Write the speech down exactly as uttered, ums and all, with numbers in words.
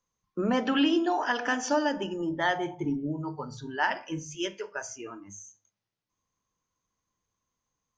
Medulino alcanzó la dignidad de tribuno consular en siete ocasiones.